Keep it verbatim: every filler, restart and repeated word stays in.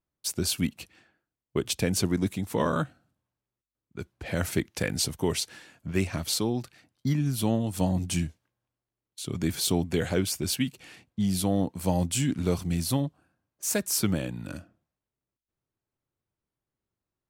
this week. Which tense are we looking for? The perfect tense, of course. They have sold. Ils ont vendu. So they've sold their house this week. Ils ont vendu leur maison cette semaine.